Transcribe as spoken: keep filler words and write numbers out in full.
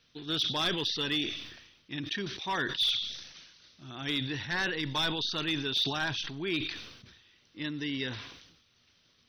this Bible study in two parts. Uh, I had a Bible study this last week in the uh,